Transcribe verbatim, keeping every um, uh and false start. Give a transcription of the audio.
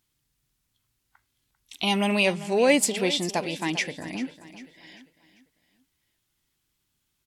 And when we avoid situations that we find triggering,